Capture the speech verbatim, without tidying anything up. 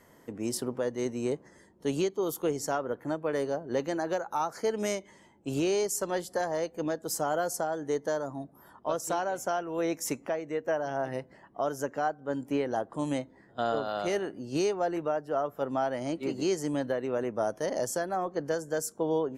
बीस रुपए दे दिए, तो ये तो उसको हिसाब रखना पड़ेगा। लेकिन अगर आखिर में ये समझता है कि मैं तो सारा साल देता रहूं और सारा साल वो एक सिक्का ही देता रहा है और ज़कात बनती है लाखों में, तो फिर ये वाली बात जो आप फरमा रहे हैं कि ये जिम्मेदारी वाली बात है। ऐसा ना हो कि दस दस को वो